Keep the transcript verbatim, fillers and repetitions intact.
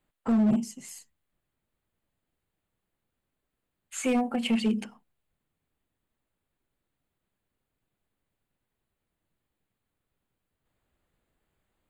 con meses. Sí, un cachorrito.